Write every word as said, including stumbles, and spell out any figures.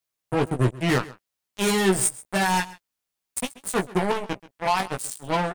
fourth of the year is that teams are going to try to slow